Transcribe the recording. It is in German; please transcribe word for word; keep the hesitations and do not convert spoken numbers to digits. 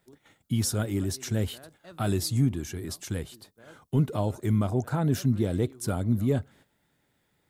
Israel ist schlecht, alles Jüdische ist schlecht. Und auch im marokkanischen Dialekt sagen wir: